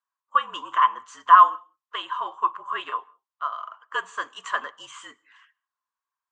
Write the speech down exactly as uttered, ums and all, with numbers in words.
会敏感的知道背后会不会有呃更深一层的意思。